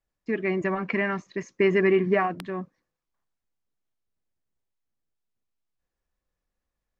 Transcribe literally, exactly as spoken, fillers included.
Sì, organizziamo anche le nostre spese per il viaggio.